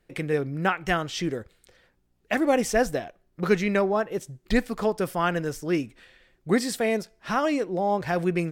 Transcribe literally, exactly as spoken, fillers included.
can do a knockdown shooter. Everybody says that because you know what? It's difficult to find in this league. Grizzlies fans, how long have we been